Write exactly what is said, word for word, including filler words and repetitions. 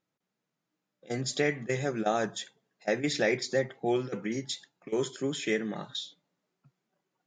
Instead they have large, heavy slides that hold the breech closed through shear mass.